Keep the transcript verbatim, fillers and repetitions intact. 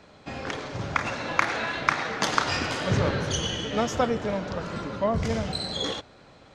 Nastavíte jenom trochu tu kolkynu.